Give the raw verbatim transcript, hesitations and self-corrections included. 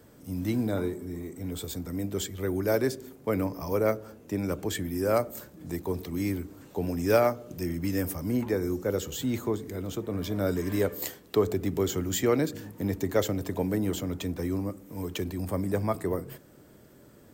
indigna de, de, en los asentamientos irregulares, bueno, ahora tienen la posibilidad de construir comunidad, de vivir en familia, de educar a sus hijos, y a nosotros nos llena de alegría todo este tipo de soluciones. En este caso, en este convenio, son ochenta y una familias más que van...